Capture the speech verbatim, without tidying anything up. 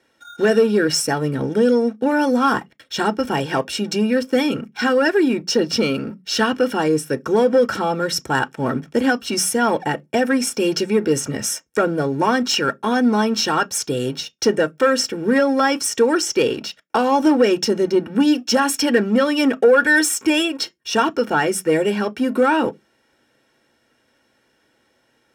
Whether you're selling a little or a lot, Shopify helps you do your thing, however you cha-ching. Shopify is the global commerce platform that helps you sell at every stage of your business, from the launch your online shop stage to the first real-life store stage, all the way to the did we just hit a million orders stage. Shopify's there to help you grow.